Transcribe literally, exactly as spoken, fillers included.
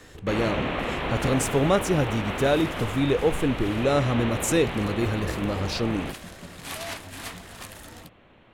בים. הטרנספורמציה הדיגיטלית תוביל לאופן פעולה הממצה את ממדי הלחימה השונים.